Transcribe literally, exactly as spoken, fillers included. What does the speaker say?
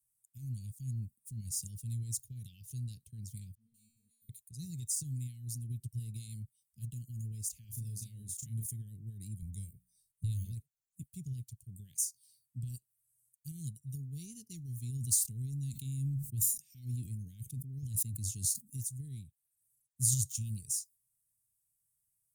I don't know, I find for myself anyways, quite often that turns me off. Because I only get so many hours in the week to play a game. I don't want to waste half of those hours trying to figure out where to even go. You know, like, people like to progress. But, I don't know, the way that they reveal the story in that game with how you interact with the world, I think is just, it's very, it's just genius.